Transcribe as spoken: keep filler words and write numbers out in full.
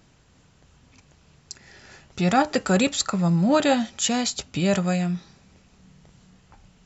пираты карибского моря часть первая